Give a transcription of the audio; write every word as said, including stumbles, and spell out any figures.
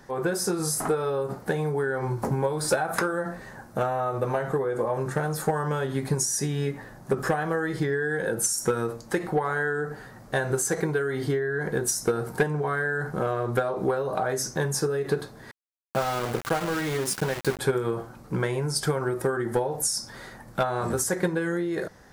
Well, this is the thing we're most after, uh, the microwave oven transformer. You can see the primary here, it's the thick wire, and the secondary here, it's the thin wire, uh, well, well ice insulated. Uh, the primary is connected to mains, two hundred thirty volts. Uh, the secondary